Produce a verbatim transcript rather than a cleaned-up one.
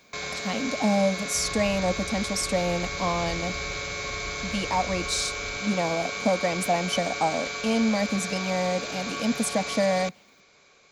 kind of strain or potential strain on the outreach, you know, programs that I'm sure are in Martha's Vineyard and the infrastructure